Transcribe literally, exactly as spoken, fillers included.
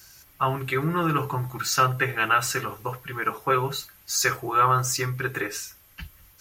Aunque uno de los concursantes ganase los dos primeros juegos, se jugaban siempre tres.